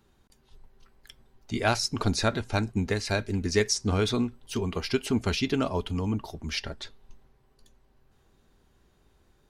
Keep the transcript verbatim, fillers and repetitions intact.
Die ersten Konzerte fanden deshalb in besetzten Häusern zur Unterstützung verschiedener autonomen Gruppen statt.